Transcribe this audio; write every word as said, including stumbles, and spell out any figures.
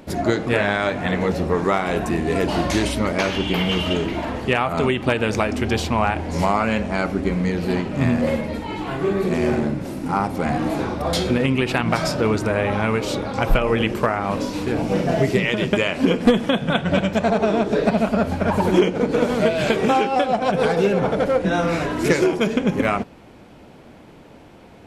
It's a good crowd, yeah. And it was a variety. They had traditional African music. Yeah, after um, we played those like traditional acts. Modern African music and, and Afan. And the English ambassador was there, you know, which I felt really proud. Yeah. We can edit that. I didn't. You know.